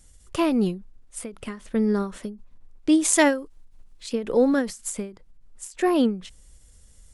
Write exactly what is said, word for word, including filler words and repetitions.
"Can you?" said Catherine, laughing. "Be so," she had almost said, "strange."